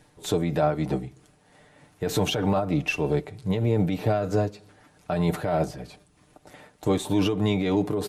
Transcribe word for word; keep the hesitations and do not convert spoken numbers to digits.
otcovi Dávidovi. Ja som však mladý človek, neviem vychádzať ani vchádzať. Tvoj služobník je uprostred